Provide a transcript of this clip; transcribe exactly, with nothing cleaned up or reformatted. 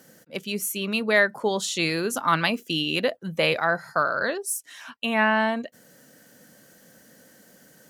If you see me wear cool shoes on my feed, they are hers. And